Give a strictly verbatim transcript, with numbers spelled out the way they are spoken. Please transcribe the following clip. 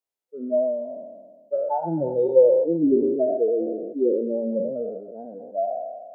No, having a label in you that is, you know,